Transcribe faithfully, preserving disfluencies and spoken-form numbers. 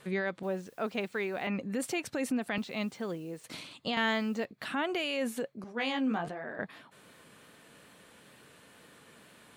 Europe was okay for you. And this takes place in the French Antilles. And Condé's grandmother